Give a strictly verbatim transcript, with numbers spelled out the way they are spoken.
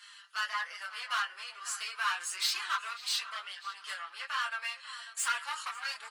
و در ادامه برنامه نسخه ورزشی همراه میشیم با مهمان گرامی برنامه سرکار خانم